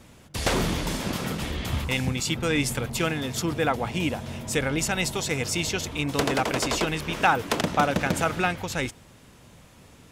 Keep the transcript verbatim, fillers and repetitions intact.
En el municipio de Distracción, en el sur de La Guajira, se realizan estos ejercicios en donde la precisión es vital para alcanzar blancos a distancia.